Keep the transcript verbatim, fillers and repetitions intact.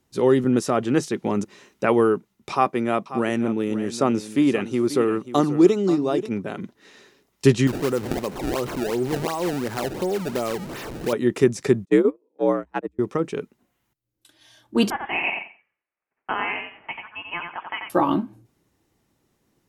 or even misogynistic ones that were popping up popping randomly up in randomly your son's in feed, your son's and he was sort of was unwittingly sort of liking them. Did you sort of have a policy overhaul in your household about what your kids could do, or how did you approach it? We did. Wrong.